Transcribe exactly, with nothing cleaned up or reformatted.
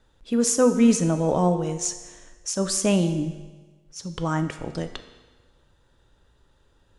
He was so reasonable always, so sane, so blindfolded.